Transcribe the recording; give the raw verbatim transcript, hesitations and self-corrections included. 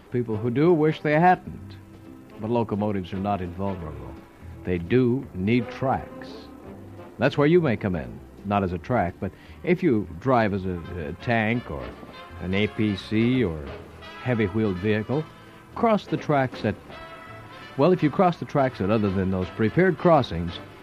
People who do wish they hadn't. But locomotives are not invulnerable. They do need tracks. That's where you may come in, not as a track, but if you drive as a, a tank or an A P C or heavy-wheeled vehicle, cross the tracks at, well, if you cross the tracks at other than those prepared crossings,